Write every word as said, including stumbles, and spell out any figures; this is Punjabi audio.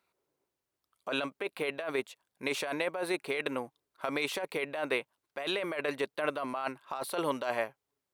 ਓਲੰਪਿਕ ਖੇਡਾਂ ਵਿੱਚ ਨਿਸ਼ਾਨੇਬਾਜ਼ੀ ਖੇਡ ਨੂੰ ਹਮੇਸ਼ਾ ਖੇਡਾਂ ਦੇ ਪਹਿਲੇ ਮੈਡਲ ਜਿੱਤਣ ਦਾ ਮਾਣ ਹਾਸਲ ਹੁੰਦਾ ਹੈ।